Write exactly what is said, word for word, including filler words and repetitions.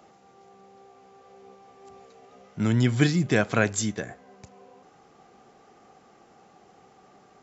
ну не ври ты афродита